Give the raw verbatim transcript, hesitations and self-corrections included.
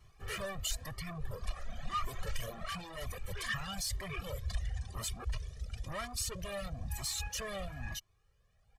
approached the temple, it became clear that the task ahead was once again the strange